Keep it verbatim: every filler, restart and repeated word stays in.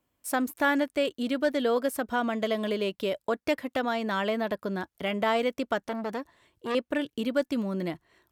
സംസ്ഥാനത്തെ ഇരുപത് ലോകസഭാ മണ്ഡലങ്ങളിലേക്ക് ഒറ്റഘട്ടമായി നാളെ നടക്കുന്ന രണ്ടായിരത്തി പത്തൊൻപത് ഏപ്രിൽ ഇരുപത്തിമൂന്നിന്